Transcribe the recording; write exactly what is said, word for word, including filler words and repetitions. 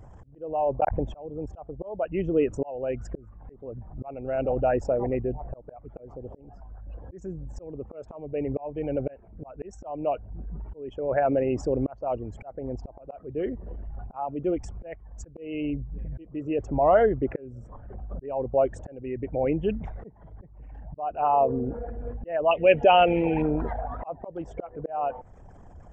a bit of lower back and shoulders and stuff as well, but usually it's lower legs because people are running around all day, so we need to help out with those sort of things. This is sort of the first time I've been involved in an event like this, so I'm not fully sure how many sort of massage and strapping and stuff like that we do. Uh, we do expect to be a bit busier tomorrow because the older blokes tend to be a bit more injured. But um, yeah, like we've done, I've probably strapped about